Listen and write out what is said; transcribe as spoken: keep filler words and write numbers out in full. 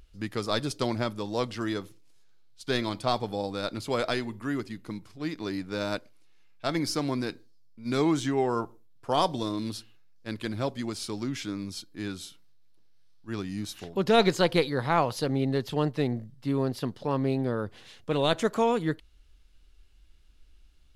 because I just don't have the luxury of staying on top of all that. And so I, I would agree with you completely that having someone that knows your problems and can help you with solutions is really useful. Well, Doug, it's like at your house. I mean, it's one thing doing some plumbing or, but electrical, you're